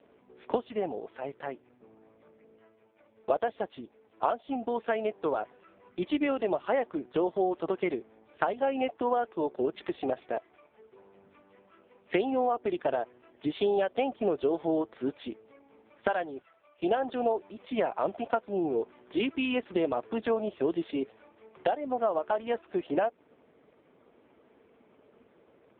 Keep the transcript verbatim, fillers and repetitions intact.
少しでも抑えたい。私たち安心防災ネットはいちびょうでも早く情報を届ける災害ネットワークを構築しました。専用アプリから地震や天気の情報を通知、さらに避難所の位置や安否確認を ジーピーエス でマップ上に表示し、誰もが分かりやすく避難